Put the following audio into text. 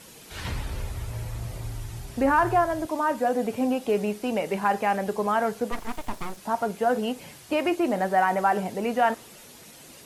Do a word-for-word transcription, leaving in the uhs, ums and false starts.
बिहार के आनंद कुमार जल्द दिखेंगे केबीसी में। बिहार के आनंद कुमार और सुपर संस्थापक जल्द ही केबीसी में नजर आने वाले हैं। मिली जान